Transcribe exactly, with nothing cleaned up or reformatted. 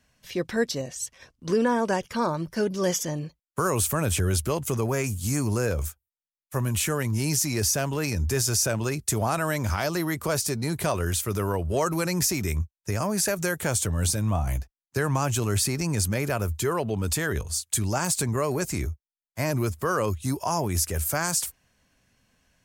For your purchase, Blue Nile dot com, code LISTEN. Burrow's furniture is built for the way you live. From ensuring easy assembly and disassembly to honoring highly requested new colors for their award-winning seating, they always have their customers in mind. Their modular seating is made out of durable materials to last and grow with you. And with Burrow, you always get fast.